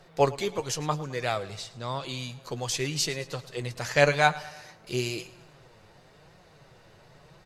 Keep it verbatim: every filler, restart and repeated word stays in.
¿Por qué? Porque son más vulnerables, ¿no? Y como se dice en, estos, en esta jerga, eh,